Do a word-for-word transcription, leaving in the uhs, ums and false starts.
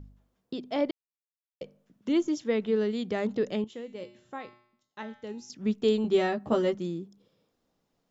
It added that this is regularly done to ensure that fried items retain their quality.